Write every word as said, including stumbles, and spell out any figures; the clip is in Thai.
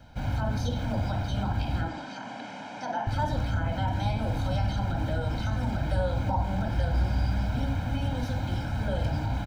ความคิดหนูเหมือนที่หมอแนะนำค่ะแต่แบบถ้าสุดท้ายแบบแม่หนูเขายังทำเหมือนเดิมทักหนูเหมือนเดิมบอกหนูเหมือนเดิมไม่ไม่รู้สึกดีขึ้นเลย